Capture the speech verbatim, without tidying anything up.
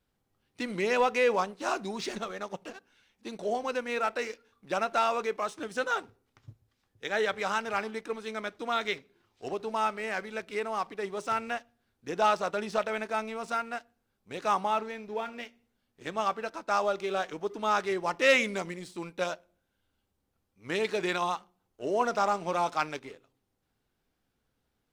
ඉතින් මේ වගේ වංචා දූෂණ වෙනකොට ඉතින් කොහොමද මේ රටේ ජනතාවගේ ප්‍රශ්න විසඳන්නේ? ඒකයි අපි අහන්නේ රනිල් වික්‍රමසිංහ මැතිතුමාගෙන්. ඔබතුමා මේ ඇවිල්ලා කියනවා අපිට ඉවසන්න දෙදාස් හතළිස් අට වෙනකන් ඉවසන්න. මේක අමාරුවෙන් දුවන්නේ. එහෙම අපිට කතාවල් කියලා ඔබතුමාගේ වටේ ඉන්න මිනිස්සුන්ට මේක දෙනවා ඕන තරම් හොරා කන්න කියලා.